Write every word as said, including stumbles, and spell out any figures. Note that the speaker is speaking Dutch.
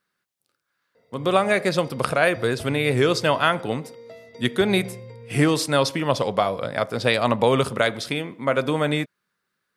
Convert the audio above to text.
Wat belangrijk is om te begrijpen is, wanneer je heel snel aankomt, je kunt niet heel snel spiermassa opbouwen. Ja, tenzij je anabolen gebruikt misschien, maar dat doen we niet.